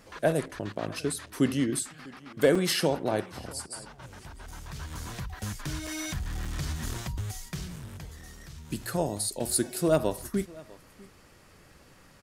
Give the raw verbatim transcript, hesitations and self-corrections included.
electron bunches produce very short light pulses. Because of the clever frequency